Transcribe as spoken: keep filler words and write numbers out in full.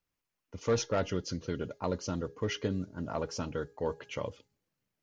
The first graduates included Alexander Pushkin and Alexander Gorchakov.